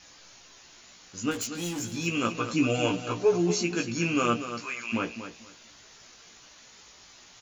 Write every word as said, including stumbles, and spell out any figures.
Значки из гимна, покемон. Какого усика гимна, твою мать?